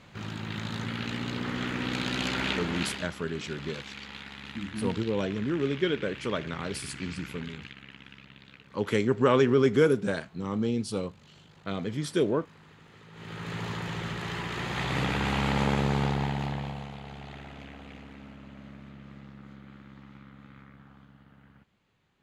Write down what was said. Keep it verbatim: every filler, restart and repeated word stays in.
the least effort is your gift. Mm-hmm. So when people are like, you're really good at that, you're like, nah, this is easy for me. Okay, you're probably really good at that. You know what I mean? So um, if you still work,